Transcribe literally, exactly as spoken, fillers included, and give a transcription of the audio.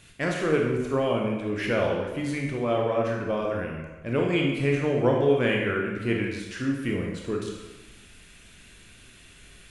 Astro had withdrawn into a shell, refusing to allow Roger to bother him, and only an occasional rumble of anger indicated his true feelings towards